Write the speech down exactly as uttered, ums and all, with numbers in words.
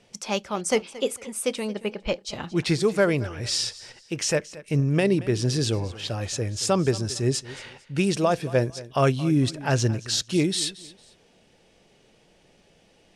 to take on. So it's considering the bigger picture. Which is all very nice, except in many businesses, or shall I say in some businesses, these life events are used as an excuse